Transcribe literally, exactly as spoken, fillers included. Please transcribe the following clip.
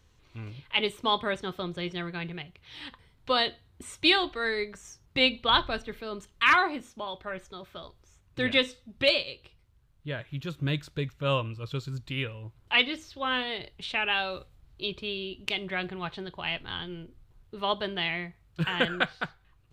Mm. And his small personal films that he's never going to make. But Spielberg's big blockbuster films are his small personal films. They're yeah. just big. Yeah, he just makes big films. That's just his deal. I just want to shout out E T getting drunk and watching The Quiet Man. We've all been there. And